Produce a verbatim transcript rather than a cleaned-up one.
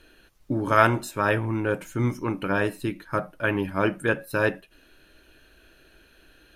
Uran zweihundertfünfunddreißig hat eine Halbwertszeit